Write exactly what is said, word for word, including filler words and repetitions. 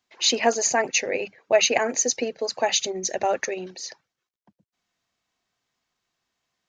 She has a sanctuary where she answers people's questions about dreams.